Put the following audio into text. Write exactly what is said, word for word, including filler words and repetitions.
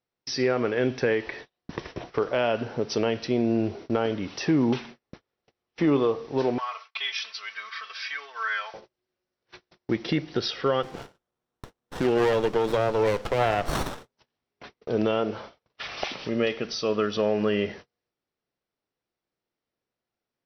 C M and intake for Ed. That's a nineteen ninety-two. A few of the little modifications we do for the fuel rail. We keep this front fuel rail that goes all the way across, and then we make it so there's only